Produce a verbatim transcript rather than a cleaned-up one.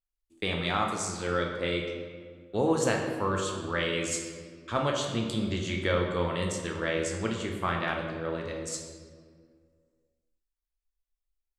Family offices are opaque. What was that first raise? How much thinking did you go going into the raise, and what did you find out in the early days?